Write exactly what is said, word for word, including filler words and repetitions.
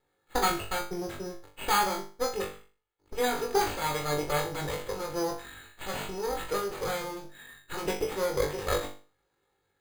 zusammentreffen müssen. Schade, wirklich. Ja, super schade, weil die beiden waren echt immer so verschmust und ähm, haben wirklich so wirklich als